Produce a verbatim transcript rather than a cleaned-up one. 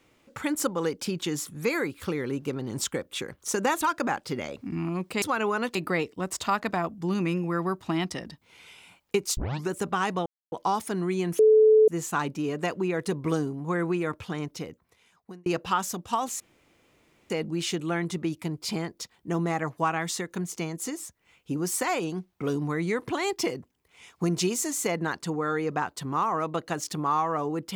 principle it teaches very clearly given in Scripture. So that's talk about today. Okay. That's what I want to. Okay, great. Let's talk about blooming where we're planted. It's true that the Bible often reinforces this idea that we are to bloom where we are planted. When the Apostle Paul said we should learn to be content no matter what our circumstances, he was saying, bloom where you're planted. When Jesus said not to worry about tomorrow because tomorrow would take